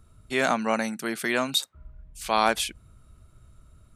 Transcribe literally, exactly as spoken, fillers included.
Here I'm running three freedoms, five